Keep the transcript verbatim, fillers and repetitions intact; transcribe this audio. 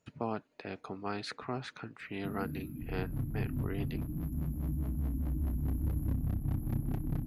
sport that combines cross-country running and mat running.